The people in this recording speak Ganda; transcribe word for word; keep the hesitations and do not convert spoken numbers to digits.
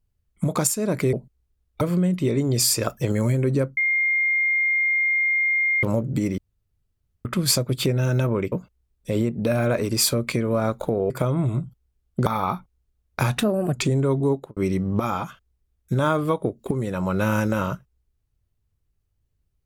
Mu kaseera ke gavumenti yalinnyisa emiwendo gya mu bbiri okutuusa ku kinaana buli ey'eddaala erisookerwako kamu ga ate ow'omutindo ogwokubiri bba n'ava ku kkumi na munaana